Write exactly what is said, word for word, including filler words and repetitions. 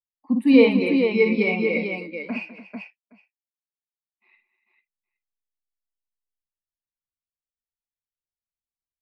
Kutu yengeç diye bir yengeç.